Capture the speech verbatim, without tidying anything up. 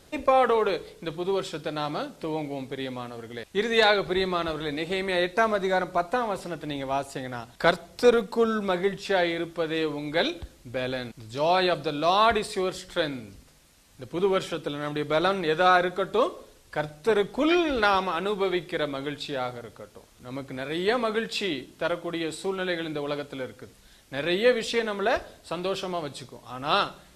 பாடோடு இந்த புது வருஷத்தை நாம துவங்குவோம் பிரியமானவர்களே. இறுதியாக பிரியமானவர்களே, நெகேமியா எட்டாம் அதிகாரம் பத்தாம் வசனத்தை நீங்க வாசிங்கன்னா, கர்த்தருக்குள் மகிழ்ச்சியா இருப்பதே உங்கள் பலன். Joy of the Lord is your strength. இந்த புது வருஷத்துல நம்முடைய பலன் எதா இருக்கட்டும், கர்த்தருக்குள் நாம் அனுபவிக்கிற மகிழ்ச்சியாக இருக்கட்டும். நமக்கு நிறைய மகிழ்ச்சி தரக்கூடிய சூழ்நிலைகள் இந்த உலகத்துல இருக்குது. நிறைய விஷயம் நம்மள சந்தோஷமா வச்சுக்கும். ஆனா